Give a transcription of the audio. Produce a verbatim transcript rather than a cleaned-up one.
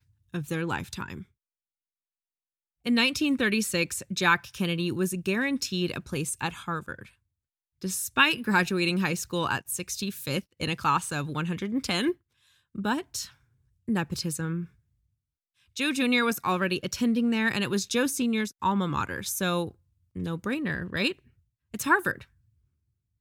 of their lifetime. In nineteen thirty-six, Jack Kennedy was guaranteed a place at Harvard. Despite graduating high school at sixty-fifth in a class of one hundred ten, but nepotism. Joe Junior was already attending there, and it was Joe Senior's alma mater, so no brainer, right? It's Harvard.